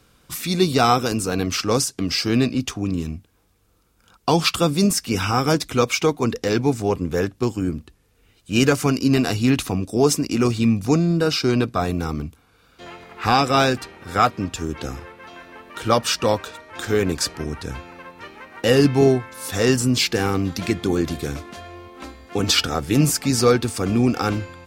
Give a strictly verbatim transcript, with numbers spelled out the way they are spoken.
viele Jahre in seinem Schloss im schönen Itunien. Auch Strawinski, Harald, Klopstock und Elbo wurden weltberühmt. Jeder von ihnen erhielt vom großen Elohim wunderschöne Beinamen. Harald, Rattentöter, Klopstock, Königsbote, Elbo, Felsenstern, die Geduldige. Und Strawinski sollte von nun an